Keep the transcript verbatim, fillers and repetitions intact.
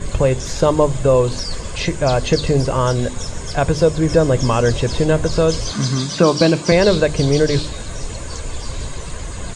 played some of those ch uh, chiptunes on episodes we've done, like modern chiptune episodes. Mm-hmm. So I've been a fan of that community